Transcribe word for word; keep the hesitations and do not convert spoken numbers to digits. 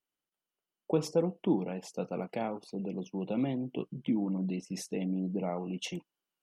Questa rottura è stata la causa dello svuotamento di uno dei sistemi idraulici.